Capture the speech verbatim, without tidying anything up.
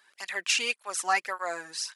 and her cheek was like a rose.